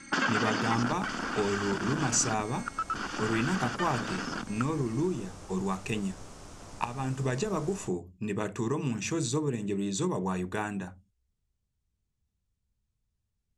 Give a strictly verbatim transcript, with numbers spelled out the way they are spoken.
nibagamba oru rumasaba orwine akakwate n'oruruya orwa Kenya. Abantu bajya bagufu nibatuura omu nshozi z'oburengero bw'izooba bwa Uganda.